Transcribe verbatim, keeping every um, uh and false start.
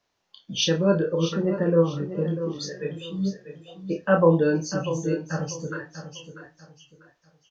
Ichabod reconnaît alors les qualités de sa belle-fille et abandonne ses visées aristocratiques.